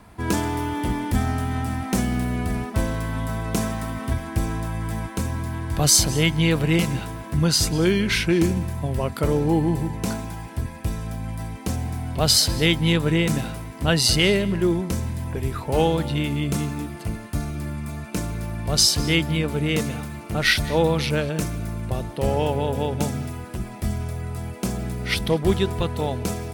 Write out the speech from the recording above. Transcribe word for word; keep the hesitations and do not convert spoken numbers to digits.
Последнее время мы слышим вокруг, последнее время на землю приходит. Последнее время, а что же потом? Что будет потом,